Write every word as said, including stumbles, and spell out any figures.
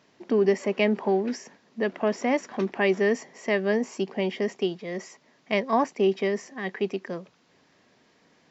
to the second pose, the process comprises seven sequential stages, and all stages are critical.